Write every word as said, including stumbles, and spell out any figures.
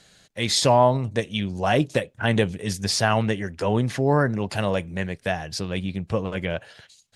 a song that you like that kind of is the sound that you're going for, and it'll kind of like mimic that. So like you can put like a